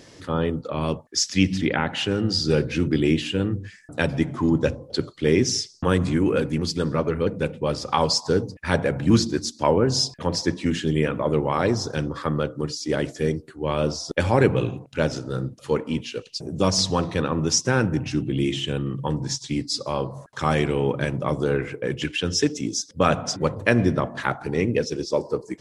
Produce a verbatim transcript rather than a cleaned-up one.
kind of street reactions, uh, jubilation at the coup that took place. Mind you, uh, the Muslim Brotherhood that was ousted had abused its powers constitutionally and otherwise, and Mohamed Morsi, I think, was a horrible president for Egypt. Thus, one can understand the jubilation on the streets of Cairo and other Egyptian cities. But what ended up happening as a result of the